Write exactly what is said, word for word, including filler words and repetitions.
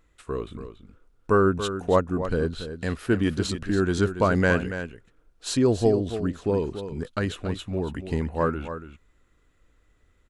frozen. Birds, quadrupeds, amphibia disappeared as if by magic. Seal holes reclosed, and the ice once more became hard as